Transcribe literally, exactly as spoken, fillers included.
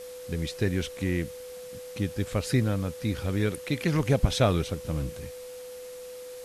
de misterios que, que te fascinan a ti, Javier. ¿Qué, qué es lo que ha pasado exactamente?